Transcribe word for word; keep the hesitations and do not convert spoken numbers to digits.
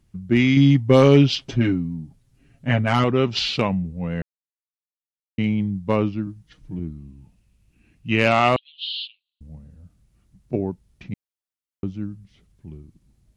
Bee buzzed too, and out of somewhere green buzzards flew. Yeah, out of somewhere fourteen buzzards flew.